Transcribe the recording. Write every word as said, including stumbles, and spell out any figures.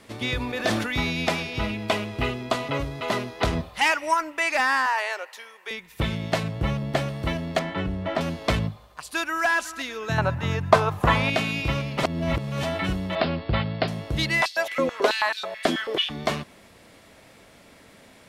give me the creep. Had one big eye and a two big feet. I stood right still and I did the free. He did the flow right up to me.